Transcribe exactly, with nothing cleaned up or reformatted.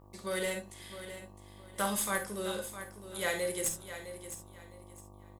böyle böyle daha farklı, daha farklı yerleri gezip yerleri gezip